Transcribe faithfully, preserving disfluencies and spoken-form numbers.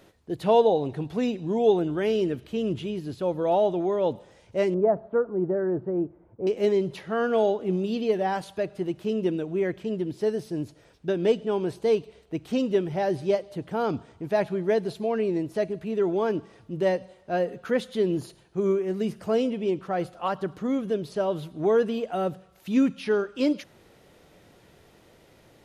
the total and complete rule and reign of King Jesus over all the world. And yes, certainly there is a, a an internal, immediate aspect to the kingdom that we are kingdom citizens. But make no mistake, the kingdom has yet to come. In fact, we read this morning in Second Peter one that uh, Christians who at least claim to be in Christ ought to prove themselves worthy of future interest.